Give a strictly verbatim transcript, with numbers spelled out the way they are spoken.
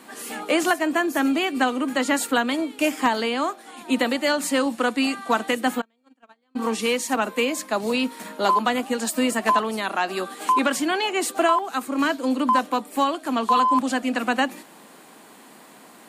És la cantant també del grup de jazz flamenc Que Jaleo i també té el seu propi quartet de flamenc on treballa amb Roger Sabartés, que avui l'acompanya aquí als estudis de Catalunya Ràdio. I per si no n'hi hagués prou, ha format un grup de pop folk amb el qual ha composat i interpretat